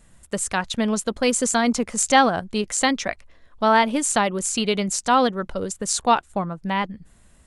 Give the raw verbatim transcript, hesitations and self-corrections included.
The Scotchman was the place assigned to Costello, the eccentric, while at his side was seated in stolid repose the squat form of Madden.